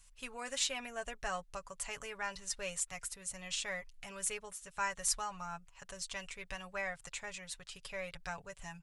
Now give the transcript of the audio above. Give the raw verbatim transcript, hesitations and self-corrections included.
He wore the chamois leather belt buckled tightly around his waist next to his inner shirt, and was able to defy the swell mob had those gentry been aware of the treasures which he carried about with him.